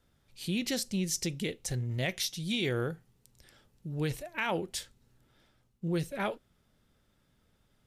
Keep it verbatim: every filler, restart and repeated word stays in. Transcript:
He just needs to get to next year without, without